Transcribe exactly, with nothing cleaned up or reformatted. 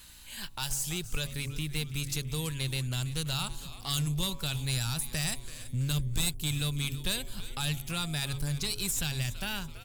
असली प्रकृति दे बिच दौड़ने दे नंद दा अनुभव करने आस्तै नब्बे किलोमीटर अल्ट्रा मैराथन च हिस्सा लैता।